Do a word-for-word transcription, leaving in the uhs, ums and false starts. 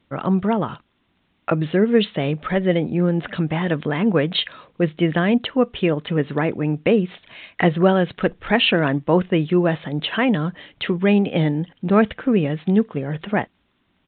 umbrella. Observers say President Yoon's combative language was designed to appeal to his right-wing base, as well as put pressure on both the U S and China to rein in North Korea's nuclear threat.